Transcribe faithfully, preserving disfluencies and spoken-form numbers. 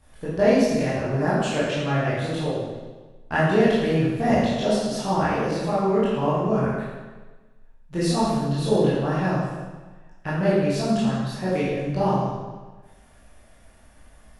for days together without stretching my legs at all, and yet being fed just as high as if I were at hard work. This often disordered my health, and made me sometimes heavy and dull.